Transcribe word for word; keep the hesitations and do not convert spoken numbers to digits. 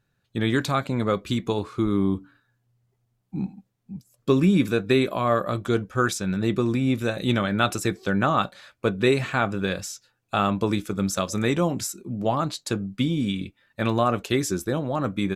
You know, you're talking about people who believe that they are a good person, and they believe that, you know, and not to say that they're not, but they have this um, belief of themselves, and they don't want to be, in a lot of cases, they don't want to be